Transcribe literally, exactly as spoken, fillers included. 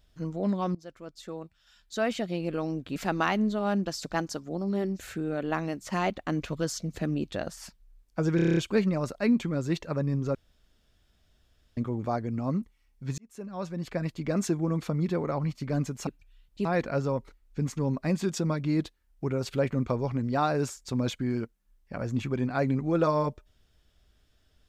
Wohnraumsituation solche Regelungen, die vermeiden sollen, dass du ganze Wohnungen für lange Zeit an Touristen vermietest. Also wir sprechen ja aus Eigentümersicht, aber in den Einschränkungen wahrgenommen. Wie sieht es denn aus, wenn ich gar nicht die ganze Wohnung vermiete oder auch nicht die ganze Zeit? Also wenn es nur um Einzelzimmer geht oder das vielleicht nur ein paar Wochen im Jahr ist, zum Beispiel, ja, weiß nicht, über den eigenen Urlaub